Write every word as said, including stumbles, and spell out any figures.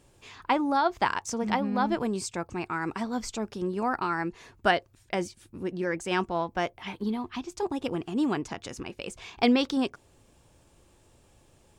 I love that. So, like, mm-hmm. I love it when you stroke my arm. I love stroking your arm, but as with your example, but, you know, I just don't like it when anyone touches my face. And making it